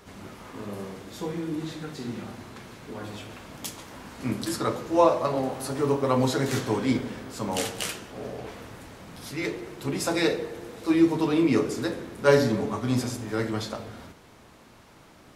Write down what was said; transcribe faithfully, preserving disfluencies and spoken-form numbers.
そういう認識が地にはおありでしょうか。うん、ですからここはあの先ほどから申し上げている通り、その切り取り下げということの意味をですね、大臣にも確認させていただきました。